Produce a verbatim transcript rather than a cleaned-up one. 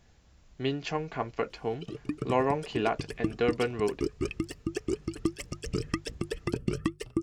Min Chong Comfort Home, Lorong Kilat and Durban Road.